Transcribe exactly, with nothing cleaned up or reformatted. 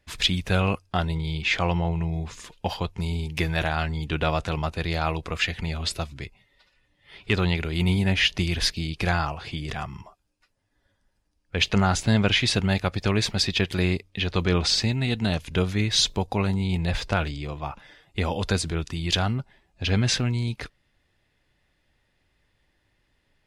přítel a nyní Šalomounův ochotný generální dodavatel materiálu pro všechny jeho stavby. Je to někdo jiný než týrský král Chýram. Ve čtrnáctém verši sedmé kapitoly jsme si četli, že to byl syn jedné vdovy z pokolení Neftalíova. Jeho otec byl Týřan, řemeslník.